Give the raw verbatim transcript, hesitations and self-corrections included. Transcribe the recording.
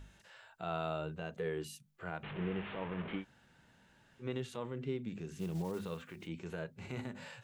uh, that there's perhaps diminished sovereignty. Diminished sovereignty because, you know, Morozov's critique is that